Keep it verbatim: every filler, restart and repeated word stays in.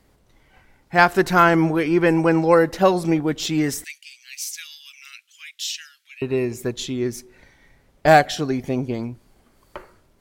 Half the time, even when Laura tells me what she is thinking, I still am not quite sure what it is that she is actually thinking.